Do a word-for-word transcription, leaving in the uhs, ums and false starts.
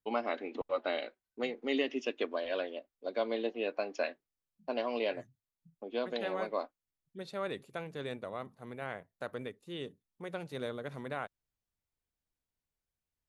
รู้มาหาถึงตัวแต่ไม่ไม่เลือกที่จะเก็บไว้อะไรเงี้ยแล้วก็ไม่เลือกที่จะตั้งใจถ้าในห้องเรียนอ่ะผมคิดว่าเป็นอไม่ใช่ว่าย่างนั้นมากกว่าไม่ใช่ว่าเด็กที่ตั้งใจเรียนแต่ว่าทำไม่ได้แต่เป็นเด็กที่ไม่ตั้งใจเรียนแล้วก็ทำไม่ได้